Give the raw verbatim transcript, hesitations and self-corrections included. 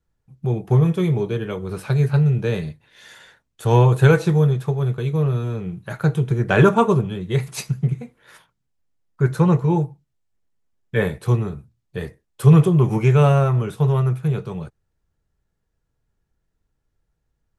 뭐 범용적인 모델이라고 해서 사긴 샀는데 저 제가 치보니 쳐보니까 이거는 약간 좀 되게 날렵하거든요. 이게 치는 게. 그 저는 그거 네 저는 네 저는 좀 더 무게감을 선호하는 편이었던 것 같아요.